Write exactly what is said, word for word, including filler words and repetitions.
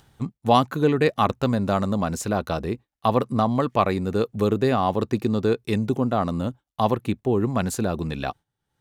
വാക്കുകളുടെ അർത്ഥമെന്താണെന്ന് മനസ്സിലാക്കാതെ അവർ നമ്മൾ പറയുന്നത് വെറുതെ ആവർത്തിക്കുന്നത് എന്തുകൊണ്ടാണെന്ന് അവർക്കിപ്പോഴും മനസ്സിലാകുന്നില്ല.